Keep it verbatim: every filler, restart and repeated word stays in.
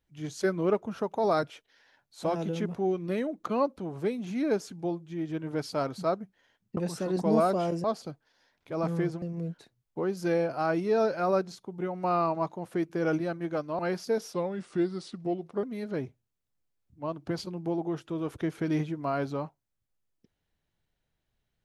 de cenoura com chocolate. Só que, Caramba. tipo, nenhum canto vendia esse bolo de, de aniversário, sabe? Com Aniversários não chocolate. fazem. Nossa, que ela Não, fez um. tem muito. Pois é, aí a- ela descobriu uma, uma confeiteira ali, amiga nossa, uma exceção, e fez esse bolo pra mim, velho. Mano, pensa no bolo gostoso, eu fiquei feliz demais, ó.